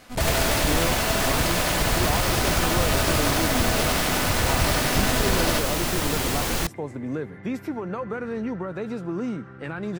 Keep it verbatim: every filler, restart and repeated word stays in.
Supposed to be living. These people know better than you, bro. They just believe, and I need